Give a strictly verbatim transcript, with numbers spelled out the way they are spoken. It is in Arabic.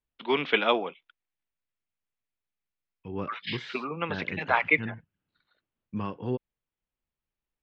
جون في الأول. هو بُص برشلونة آآ ماسكينها دعكتها. التحكيم ما هو